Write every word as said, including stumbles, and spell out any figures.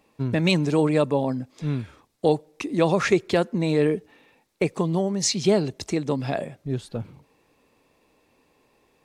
mm. med minderåriga barn. Mm. Och jag har skickat ner ekonomisk hjälp till de här. Just det.